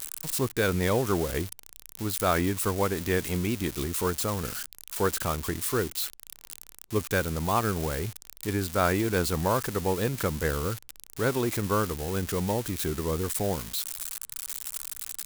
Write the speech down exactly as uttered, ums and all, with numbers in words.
Looked at in the older way, it was valued for what it did immediately for its owner, for its concrete fruits. Looked at in the modern way, it is valued as a marketable income bearer, readily convertible into a multitude of other forms.